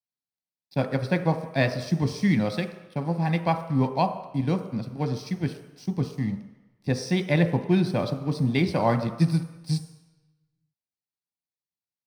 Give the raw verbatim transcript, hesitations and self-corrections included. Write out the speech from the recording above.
Så jeg forstår ikke hvorfor altså supersyn også, ikke? Så hvorfor han ikke bare flyver op i luften, og så bruger sit super, supersyn til at se alle forbrydelser, og så bruger sin laserøjne til